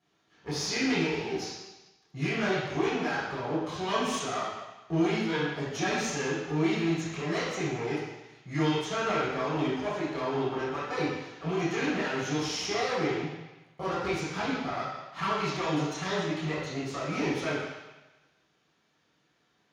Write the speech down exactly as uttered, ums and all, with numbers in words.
Assuming it is, you may bring that goal closer or even adjacent or even into connecting with your turnover goal or your profit goal or whatever it might be. And what you're doing now is you're sharing on a piece of paper how these goals are tangibly connected inside you. So